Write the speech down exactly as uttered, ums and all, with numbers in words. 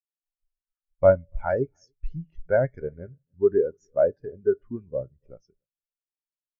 Beim Pikes Peak Bergrennen wurde er Zweiter in der Tourenwagen-Klasse.